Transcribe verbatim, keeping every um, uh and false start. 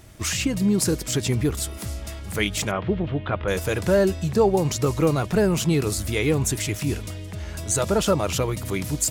Już siedmiuset przedsiębiorców. Wejdź na w w w kropka k p f r kropka p l i dołącz do grona prężnie rozwijających się firm. Zaprasza marszałek województwa.